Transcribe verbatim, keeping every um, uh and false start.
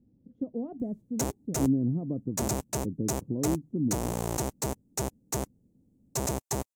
or Best Director. And then how about the fact that they closed the movie